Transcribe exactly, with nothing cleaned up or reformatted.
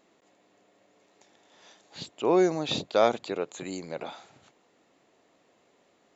стоимость стартера триммера